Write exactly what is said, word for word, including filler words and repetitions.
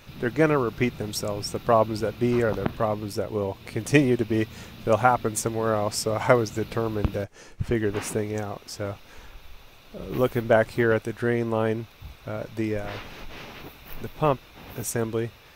they're going to repeat themselves. The problems that be are the problems that will continue to be. They'll happen somewhere else. So I was determined to figure this thing out. So uh, looking back here at the drain line, uh, the uh, the pump assembly,